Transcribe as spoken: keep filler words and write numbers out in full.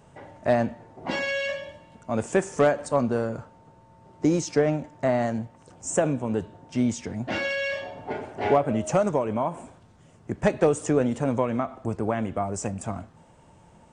and on the fifth fret on the D string and seventh on the G string. What happens? You turn the volume off, you pick those two and you turn the volume up with the whammy bar at the same time.